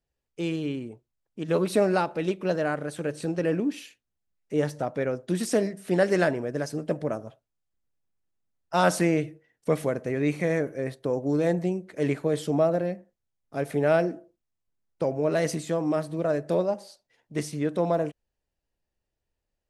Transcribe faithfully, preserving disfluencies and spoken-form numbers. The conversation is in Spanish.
Y, y luego hicieron la película de la resurrección de Lelouch y ya está. Pero tú dices el final del anime, de la segunda temporada. Ah, sí, fue fuerte. Yo dije esto, good ending, el hijo de su madre, al final tomó la decisión más dura de todas, decidió tomar el